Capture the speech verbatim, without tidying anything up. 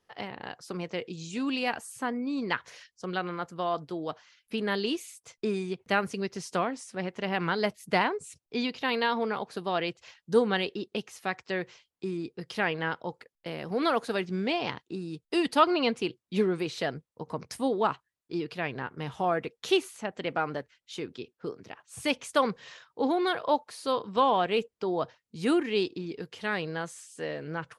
eh, som heter Julia Sanina, som bland annat var då finalist i Dancing with the Stars, vad heter det hemma, Let's Dance i Ukraina. Hon har också varit domare i X-Factor i Ukraina och eh, hon har också varit med i uttagningen till Eurovision och kom tvåa i Ukraina med Hard Kiss hette det bandet tjugohundrasexton. Och hon har också varit då jury i Ukrainas eh,